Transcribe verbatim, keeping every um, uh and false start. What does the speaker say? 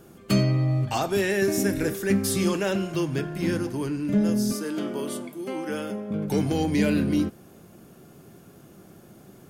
A veces reflexionando me pierdo en la selva oscura, como mi almita.